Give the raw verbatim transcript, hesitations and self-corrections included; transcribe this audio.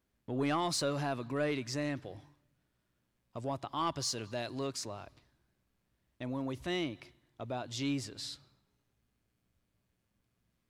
But we also have a great example of what the opposite of that looks like. And when we think about Jesus,